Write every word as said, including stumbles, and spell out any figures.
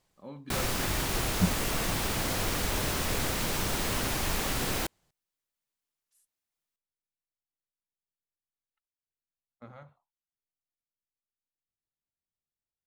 Ama biraz... Aha.